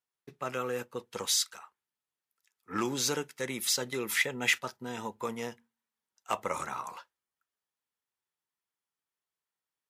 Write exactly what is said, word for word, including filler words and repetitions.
vypadal jako troska. Lůzr, který vsadil vše na špatného koně a prohrál.